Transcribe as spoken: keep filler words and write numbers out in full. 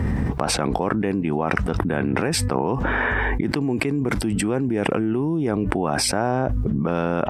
pasang korden di warteg dan resto itu mungkin bertujuan biar elu yang puasa be,